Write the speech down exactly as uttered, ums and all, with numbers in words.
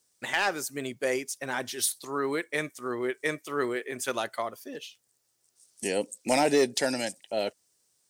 have as many baits, and I just threw it and threw it and threw it until I caught a fish. Yep. When I did tournament uh,